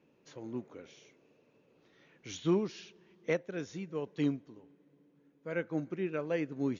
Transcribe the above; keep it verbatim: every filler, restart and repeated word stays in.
São Lucas. Jesus é trazido ao templo para cumprir a lei de Moisés.